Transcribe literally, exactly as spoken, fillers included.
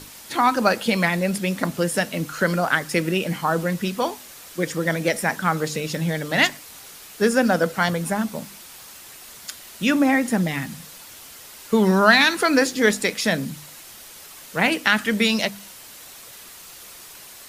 talk about Caymanians being complicit in criminal activity and harboring people, which we're going to get to that conversation here in a minute. This is another prime example. You married a man who ran from this jurisdiction, right? After being a